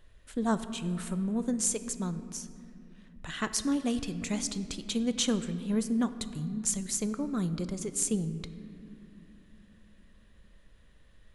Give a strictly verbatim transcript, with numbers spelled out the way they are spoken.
I've loved you for more than six months. Perhaps my late interest in teaching the children here has not been so single-minded as it seemed.